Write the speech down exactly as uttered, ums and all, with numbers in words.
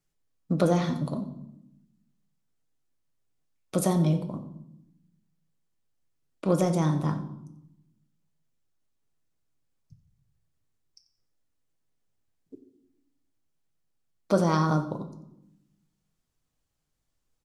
不在韩国，不在美国，不在加拿大，不在阿拉伯，